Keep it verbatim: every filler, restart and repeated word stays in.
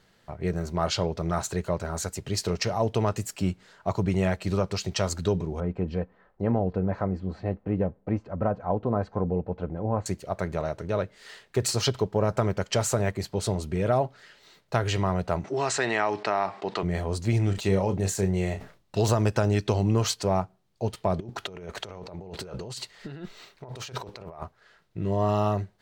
A jeden z maršalov tam nastriekal ten hasiaci prístroj, čo je automaticky akoby nejaký dodatočný čas k dobru, hej, keďže nemohol ten mechanizmus hneď prísť a, prísť a brať auto, najskôr bolo potrebné uhasiť a tak ďalej a tak ďalej. Keď sa všetko porátame, tak čas sa nejakým spôsobom zbieral, takže máme tam uhasenie auta, potom jeho zdvihnutie, odnesenie, pozametanie toho množstva odpadu, ktoré, ktorého tam bolo teda dosť. Mm-hmm. No to všetko trvá. No a